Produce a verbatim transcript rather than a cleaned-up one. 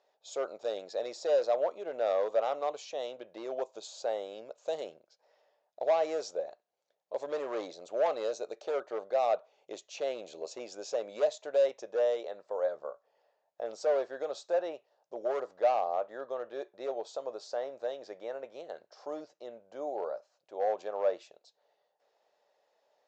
certain things. And he says, I want you to know that I'm not ashamed to deal with the same things. Why is that? Well, for many reasons. One is that the character of God is changeless. He's the same yesterday, today, and forever. And so if you're going to study the Word of God, you're going to do, deal with some of the same things again and again. Truth endureth to all generations.